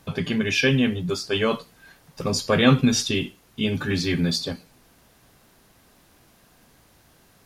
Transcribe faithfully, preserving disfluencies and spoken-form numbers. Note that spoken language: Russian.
Таким решениям недостает транспарентности и инклюзивности.